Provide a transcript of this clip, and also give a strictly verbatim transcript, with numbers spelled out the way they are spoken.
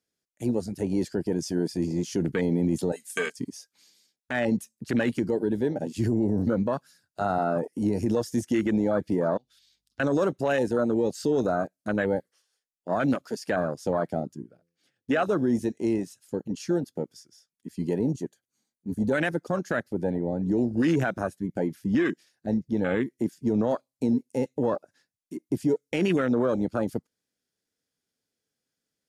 he wasn't taking his cricket as seriously as he should have been in his late thirties. And Jamaica got rid of him, as you will remember. Uh, yeah, he lost his gig in the I P L. And a lot of players around the world saw that and they went, well, I'm not Chris Gayle, so I can't do that. The other reason is for insurance purposes. If you get injured, if you don't have a contract with anyone, your rehab has to be paid for you. And, you know, if you're not in, or if you're anywhere in the world and you're playing for